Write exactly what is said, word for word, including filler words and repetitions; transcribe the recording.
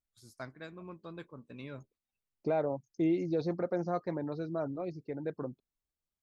pues están creando un montón de contenido. Claro, y, y yo siempre he pensado que menos es más, ¿no? Y si quieren de pronto